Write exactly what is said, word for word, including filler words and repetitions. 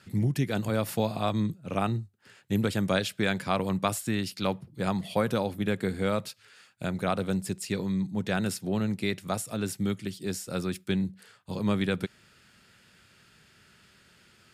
mutig an euer Vorhaben ran. Nehmt euch ein Beispiel an Caro und Basti. Ich glaube, wir haben heute auch wieder gehört, ähm, gerade wenn es jetzt hier um modernes Wohnen geht, was alles möglich ist. Also ich bin auch immer wieder be-